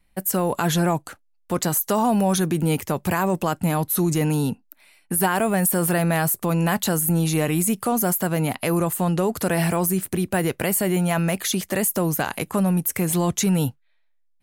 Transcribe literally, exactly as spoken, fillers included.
až rok. Počas toho môže byť niekto právoplatne odsúdený. Zároveň sa zrejme aspoň na čas znížia riziko zastavenia eurofondov, ktoré hrozí v prípade presadenia mäkších trestov za ekonomické zločiny.